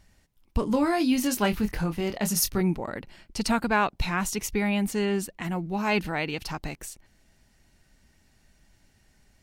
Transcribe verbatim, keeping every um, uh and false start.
But Laura uses life with COVID as a springboard to talk about past experiences and a wide variety of topics.